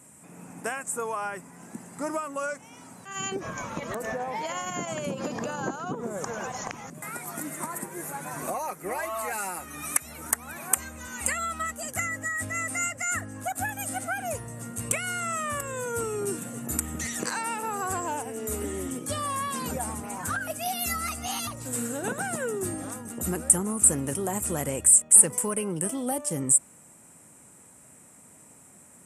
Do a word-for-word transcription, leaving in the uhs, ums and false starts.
That's the way. Good one, Luke. Um, yay, good go. Oh, great job. Go on, Monkey, go, go, go, go, go. Keep running, keep running. Go. Ah. I did, I did. McDonald's and Little Athletics, supporting little legends.